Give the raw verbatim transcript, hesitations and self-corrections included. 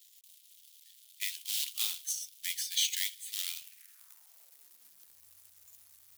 An old ox makes a straight for a